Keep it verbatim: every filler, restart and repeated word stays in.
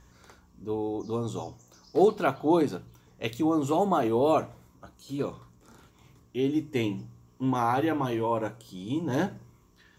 do, do anzol. Outra coisa é que o anzol maior, aqui ó, ele tem uma área maior aqui, né?